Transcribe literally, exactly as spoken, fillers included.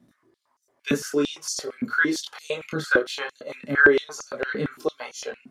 This leads to increased pain perception in areas under inflammation.